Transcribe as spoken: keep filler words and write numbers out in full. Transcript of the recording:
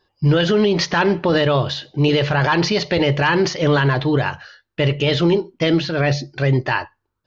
No és un instant poderós, ni de fragàncies penetrants en la natura, perquè és un temps rentat.